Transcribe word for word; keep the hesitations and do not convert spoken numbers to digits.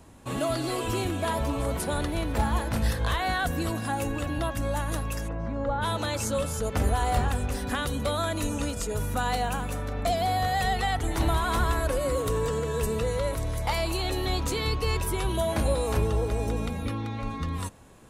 No looking back, no turning back. I have you, I will not lack. You are my soul supplier. I'm burning with your fire.